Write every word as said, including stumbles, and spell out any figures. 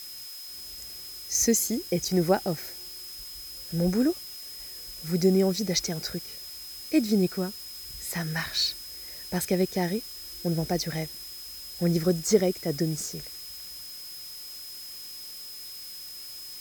Ceci est une voix off. Mon boulot ? Vous donner envie d'acheter un truc. Et devinez quoi ? Ça marche. Parce qu'avec Carré, on ne vend pas du rêve. On livre direct à domicile.